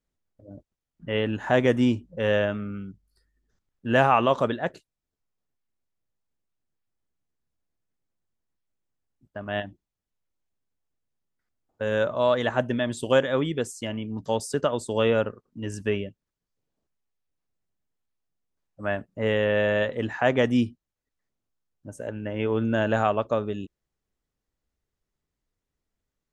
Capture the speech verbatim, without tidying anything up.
الحاجة دي آم، لها علاقة بالأكل. تمام. اه آه، إلى حد ما مش صغير قوي، بس يعني متوسطة أو صغير نسبيا. تمام. آه، الحاجة دي مثلا ايه، قلنا لها علاقة